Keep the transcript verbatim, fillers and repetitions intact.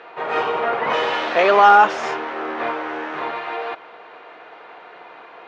Palos.